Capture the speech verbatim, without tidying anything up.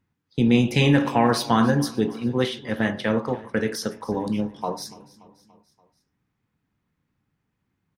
He maintained a correspondence with English evangelical critics of colonial policy.